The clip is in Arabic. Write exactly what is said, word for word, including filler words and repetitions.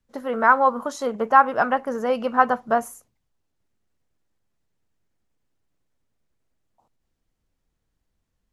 تفرق معاه، وهو بيخش البتاع بيبقى مركز ازاي يجيب هدف بس.